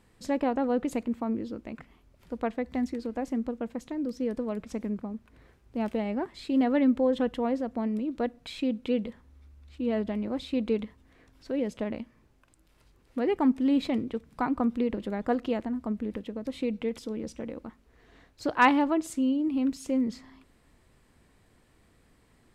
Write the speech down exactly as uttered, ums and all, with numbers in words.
दूसरा क्या होता है, वर्ब की सेकंड फॉर्म यूज़ होते हैं। तो परफेक्ट टेंस यूज़ होता है सिंपल परफेक्ट टेंस, दूसरी होता है वर्ब की सेकंड फॉर्म। तो यहाँ पे आएगा she never impose her choice upon me but she did, she has done yoga, she did so yesterday. बोले कंप्लीशन, जो काम कंप्लीट हो चुका है, कल किया था ना, कंप्लीट हो चुका, तो शी डिड सो यस्टरडे होगा। सो I haven't seen him since,